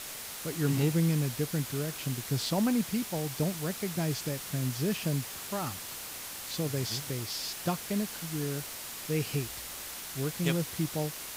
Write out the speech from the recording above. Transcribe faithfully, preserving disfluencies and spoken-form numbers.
but you're moving in a different direction, because so many people don't recognize that transition prompt. So they stay stuck in a career they hate, working yep. with people